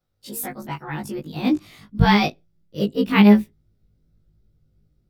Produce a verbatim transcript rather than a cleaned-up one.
she circles back around to at the end. But it, it kind of